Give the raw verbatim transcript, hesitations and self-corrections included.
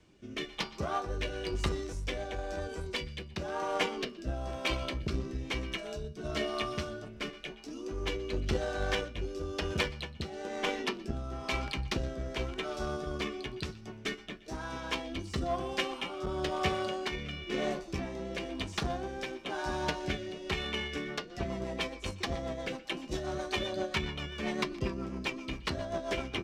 Brothers and sisters, don't love it at all. Do the good and not the wrong. Time's so hard, yet men survive. Let's get together and do the